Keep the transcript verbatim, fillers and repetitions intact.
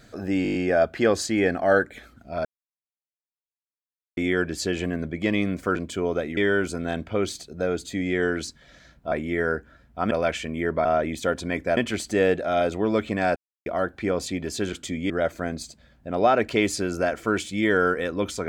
The uh, P L C and ARC uh, year decision in the beginning, first tool that years, and then post those two years, a uh, year, um, election year, by uh, you start to make that interested uh, as we're looking at the ARC P L C decisions to year referenced. In a lot of cases, that first year, it looks like